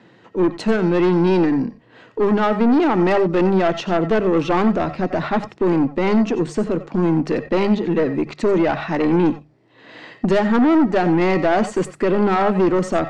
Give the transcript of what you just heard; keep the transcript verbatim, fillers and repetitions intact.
و تمرینینن و ناوینیا ملبن یا چارده روزان دا کتا هفت پوینت پنج و صفر پوینت پنج ل ویکتوریا حریمی. ده همان دمه دا سستگرنا ویروسا